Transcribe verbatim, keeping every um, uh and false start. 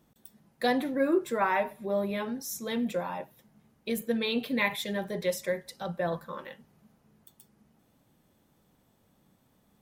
Gundaroo Drive William Slim Drive is the main connection of the district of Belconnen.